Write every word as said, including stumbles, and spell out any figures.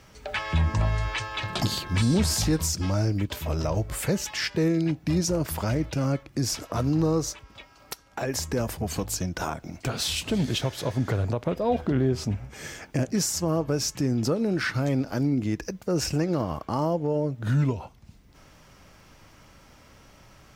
Ich muss jetzt mal mit Verlaub feststellen, dieser Freitag ist anders als der vor vierzehn Tagen. Das stimmt, ich habe es auf dem Kalenderblatt auch gelesen. Er ist zwar, was den Sonnenschein angeht, etwas länger, aber kühler.